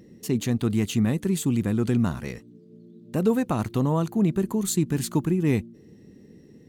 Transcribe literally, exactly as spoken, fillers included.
seicentodieci metri sul livello del mare, da dove partono alcuni percorsi per scoprire